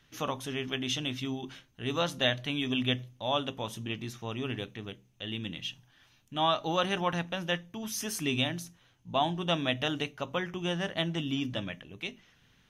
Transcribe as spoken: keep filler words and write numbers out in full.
for oxidative addition, if you reverse that thing, you will get all the possibilities for your reductive elimination. Now over here what happens, that two cis ligands bound to the metal, they couple together and they leave the metal. Okay,